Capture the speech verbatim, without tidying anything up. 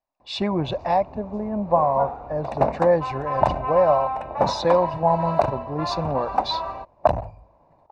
She was actively involved as the treasurer as well as saleswoman for Gleason Works.